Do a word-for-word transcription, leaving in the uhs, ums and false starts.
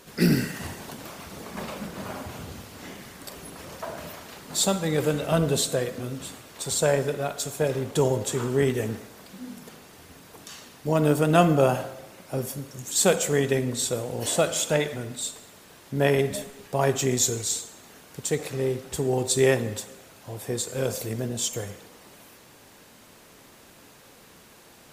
something of an understatement to say that that's a fairly daunting reading. One of a number of such readings or such statements made by Jesus, particularly towards the end of his earthly ministry.